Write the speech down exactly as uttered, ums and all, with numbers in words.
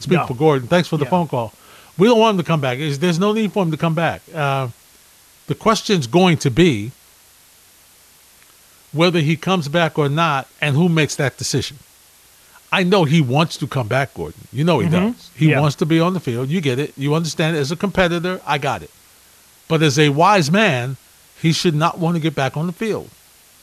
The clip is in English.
speak no. for Gordon. Thanks for the yeah. phone call. We don't want him to come back. There's no need for him to come back. Uh, the question's going to be whether he comes back or not, and who makes that decision. I know he wants to come back, Gordon. You know he mm-hmm. does. He yeah. wants to be on the field. You get it. You understand it. As a competitor, I got it. But as a wise man, he should not want to get back on the field.